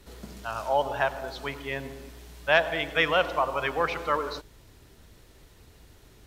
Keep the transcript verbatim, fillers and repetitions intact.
uh, all that happened this weekend. That being, they left, by the way, they worshiped over this